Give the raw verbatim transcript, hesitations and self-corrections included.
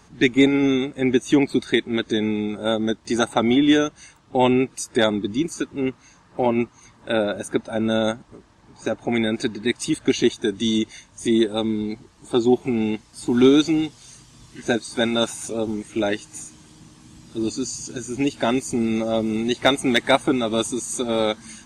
beginnen in Beziehung zu treten mit den äh, mit dieser Familie und deren Bediensteten. Und äh, es gibt eine sehr prominente Detektivgeschichte, die sie ähm, versuchen zu lösen, selbst wenn das ähm, vielleicht, also es ist es ist nicht ganz ein ähm, nicht ganz ein MacGuffin, aber es ist äh,